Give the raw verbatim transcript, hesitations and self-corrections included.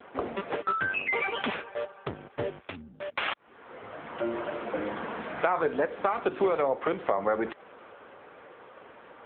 David, let's start the tour at our print farm where we